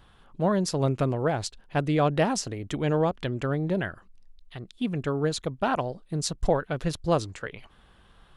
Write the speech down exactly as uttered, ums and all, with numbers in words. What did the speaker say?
more insolent than the rest, had the audacity to interrupt him during dinner, and even to risk a battle in support of his pleasantry.